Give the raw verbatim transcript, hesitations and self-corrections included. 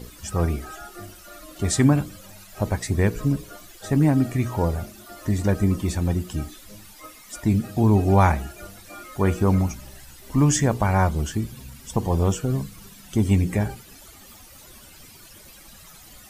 ιστορίες. Και σήμερα θα ταξιδέψουμε σε μια μικρή χώρα της Λατινικής Αμερικής, στην Ουρουγουάη, που έχει όμως πλούσια παράδοση στο ποδόσφαιρο και γενικά